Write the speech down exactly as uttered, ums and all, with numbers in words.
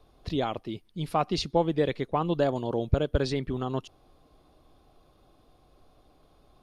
triarti. Infatti si può vedere che quando devono rompere, per esempio una noce